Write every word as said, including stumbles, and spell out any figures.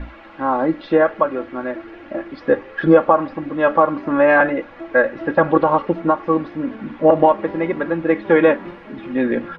Ha, hiç şey yapma diyorsun hani e, işte şunu yapar mısın bunu yapar mısın veya hani e, işte sen burada haklısın haksız mısın o muhabbetine girmeden direkt söyle düşünce diyor.